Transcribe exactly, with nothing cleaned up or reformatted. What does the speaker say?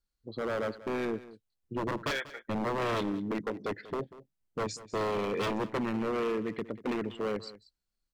O sea, la verdad es que yo creo que dependiendo del, del contexto, este, es dependiendo de, de qué tan peligroso es.